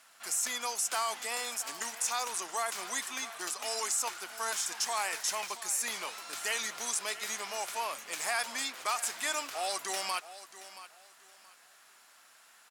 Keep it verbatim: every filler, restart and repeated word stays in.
Casino-style games and new titles arriving weekly, there's always something fresh to try at Chumba Casino. The daily boosts make it even more fun. And have me about to get them all during my...